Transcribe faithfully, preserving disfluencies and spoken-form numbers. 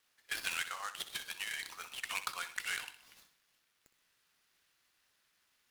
is in regards to the New England Trunkline Trail.